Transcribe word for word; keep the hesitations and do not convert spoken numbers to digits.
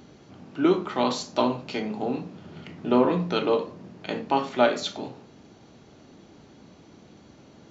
Blue Cross Thong Kheng Home Lorong Telok and Pathlight School